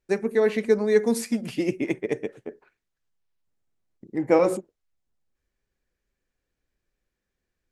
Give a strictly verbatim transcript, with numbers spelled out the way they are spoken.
É porque eu achei que eu não ia conseguir. Então, assim,